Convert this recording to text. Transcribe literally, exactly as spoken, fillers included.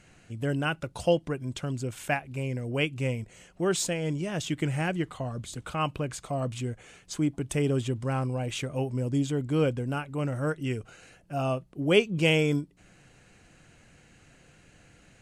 They're not the culprit in terms of fat gain or weight gain. We're saying, yes, you can have your carbs, the complex carbs, your sweet potatoes, your brown rice, your oatmeal. These are good. They're not going to hurt you. Uh, weight gain